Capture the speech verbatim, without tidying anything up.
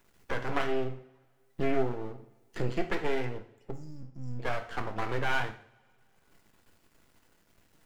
แต่ทำไมอยู่ๆถึงคิดไปเองจะทำออกมาไม่ได้